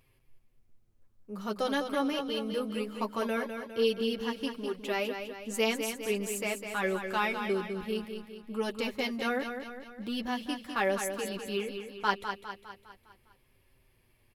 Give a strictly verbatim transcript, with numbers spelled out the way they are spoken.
ঘটনাক্ৰমে ইণ্ডো-গ্ৰীকসকলৰ এই দ্বিভাষিক মুদ্ৰাই James Prinsep আৰু কাৰ্ল লুডভিগ গ্ৰোটেফেণ্ডৰ দ্বিভাষিক খাৰষ্ঠী লিপিৰ পাঠ।